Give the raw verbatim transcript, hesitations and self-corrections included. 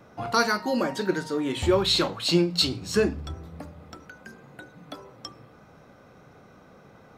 大家购买这个的时候也需要小心谨慎。